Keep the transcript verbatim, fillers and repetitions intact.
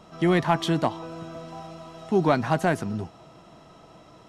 因为他知道，不管他再怎么努，